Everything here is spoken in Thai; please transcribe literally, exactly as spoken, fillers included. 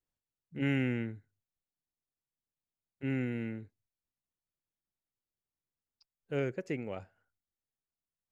อืมอืมเออก็จริงว่ะ